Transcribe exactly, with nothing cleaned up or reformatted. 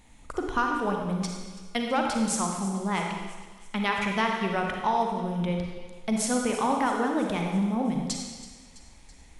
took the pot of ointment, and rubbed himself on the leg, and after that he rubbed all the wounded, and so they all got well again in a moment.